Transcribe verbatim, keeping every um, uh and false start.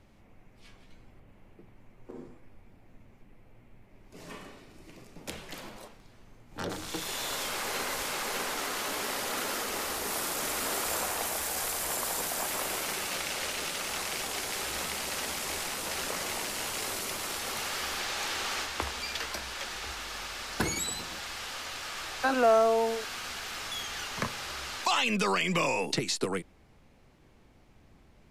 Hello. Find the rainbow. Taste the rainbow.